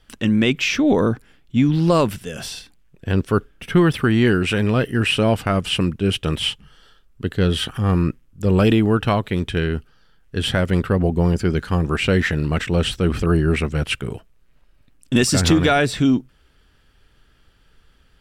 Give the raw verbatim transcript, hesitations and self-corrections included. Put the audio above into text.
and make sure you love this. And for two or three years, and let yourself have some distance, because um, the lady we're talking to is having trouble going through the conversation, much less through three years of vet school. And this okay, is two honey. guys who